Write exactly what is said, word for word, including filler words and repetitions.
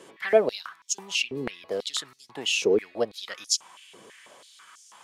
他认为啊，遵循美德就是面对所有问题的一切。